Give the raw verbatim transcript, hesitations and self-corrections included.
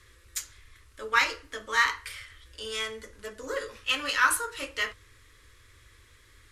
the white, the black, and the blue. And we also picked up